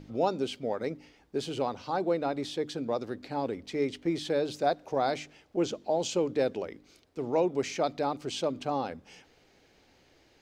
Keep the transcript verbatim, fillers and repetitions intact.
one this morning. This is on Highway ninety-six in Rutherford County. T H P says that crash was also deadly. The road was shut down for some time.